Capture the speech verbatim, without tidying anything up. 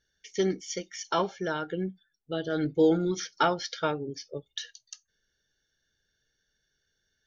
Die nächsten sechs Auflagen war dann Bournemouth Austragungsort.